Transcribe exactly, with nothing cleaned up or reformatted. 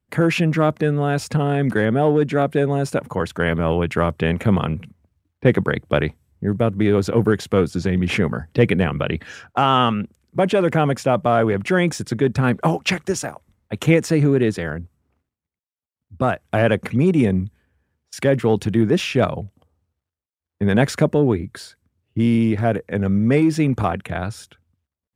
Kirshen dropped in last time. Graham Elwood dropped in last time. Of course, Graham Elwood dropped in. Come on. Take a break, buddy. You're about to be as overexposed as Amy Schumer. Take it down, buddy. Um, a bunch of other comics stop by. We have drinks. It's a good time. Oh, check this out. I can't say who it is, Aaron. But I had a comedian scheduled to do this show in the next couple of weeks. He had an amazing podcast